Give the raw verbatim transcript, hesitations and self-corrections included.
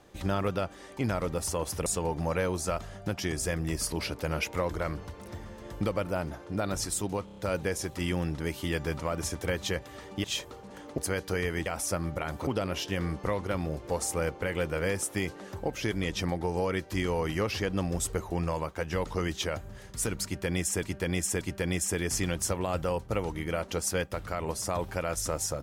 naroda i naroda sa ostrva Moreuza, na čijoj zemlji slušate naš program. Dobar dan, danas je subota, deseti jun dve hiljade dvadeset treće. U Cvetojevi, ja sam Branko. U današnjem programu, posle pregleda vesti, opširnije ćemo govoriti o još jednom uspehu Novaka Đokovića. Srpski teniser i teniser i teniser je sinoć savladao prvog igrača sveta Carlosa Alcarasa sa